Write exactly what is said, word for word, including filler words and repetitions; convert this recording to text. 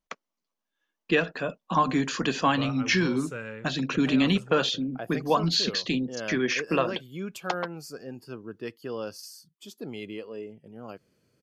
Gerke argued for defining Jew say, as including any person with one sixteenth yeah. Jewish it, blood. It, like U-turns into ridiculous just immediately, and you're like,